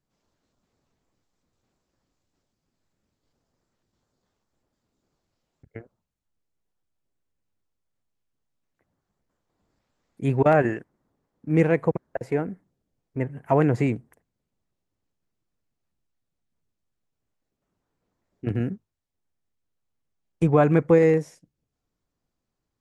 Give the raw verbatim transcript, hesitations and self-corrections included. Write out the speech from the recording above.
Igual, mi recomendación, mi- ah, bueno, sí. Ujú. Igual me puedes,